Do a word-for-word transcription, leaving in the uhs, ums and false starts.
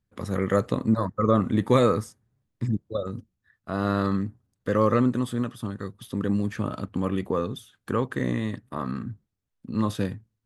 pasar el rato. No, perdón, licuados. Licuados. Am, pero realmente no soy una persona que acostumbre mucho a, a tomar licuados. Creo que, am, no sé.